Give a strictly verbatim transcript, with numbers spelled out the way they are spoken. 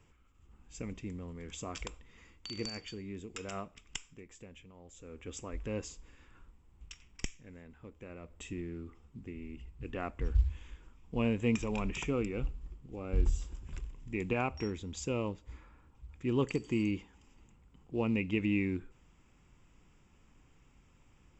seventeen millimeter socket. You can actually use it without the extension also, just like this, and then hook that up to the adapter. One of the things I wanted to show you was the adapters themselves. If you look at the one they give you